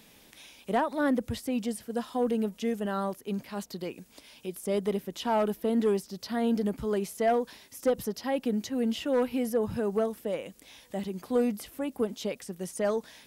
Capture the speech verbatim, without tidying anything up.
It outlined the procedures for the holding of juveniles in custody. It said that if a child offender is detained in a police cell, steps are taken to ensure his or her welfare. That includes frequent checks of the cell